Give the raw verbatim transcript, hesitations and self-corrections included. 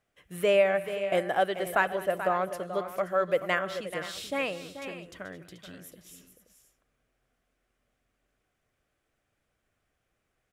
there, and the other disciples have gone to look for her, but now she's ashamed to return to Jesus.